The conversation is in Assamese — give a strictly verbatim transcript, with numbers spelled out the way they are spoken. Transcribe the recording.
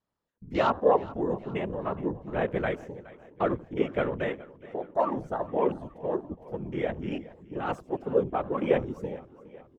ব্যাপক বৰষুণে নলাবোৰ ঘূৰাই পেলাইছে আৰু সেইকাৰণে সকলো জাবৰ জোঁথৰ উফন্দি আহি ৰাজপথলৈ বাগৰি আহিছে।